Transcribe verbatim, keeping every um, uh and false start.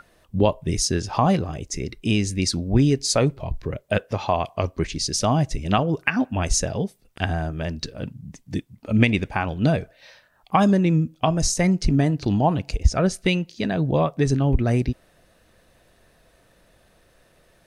What this has highlighted is this weird soap opera at the heart of British society. And I will out myself, um, and uh, the, many of the panel know, I'm an I'm a sentimental monarchist. I just think, you know what, there's an old lady